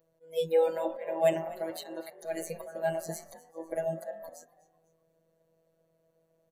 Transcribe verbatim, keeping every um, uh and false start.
Ni yo no, pero bueno, aprovechando que tú eres psicóloga, no sé si te puedo preguntar cosas.